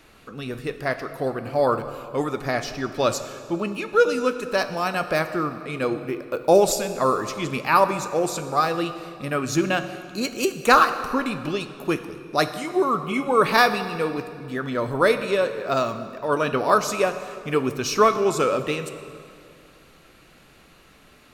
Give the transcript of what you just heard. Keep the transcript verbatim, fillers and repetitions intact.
Certainly have hit Patrick Corbin hard over the past year plus. But when you really looked at that lineup after, you know, Olsen, or excuse me, Albies, Olsen, Riley, and Ozuna, it, it got pretty bleak quickly. Like you were you were having, you know, with Guillermo Heredia, um, Orlando Arcia, you know, with the struggles of, of Dan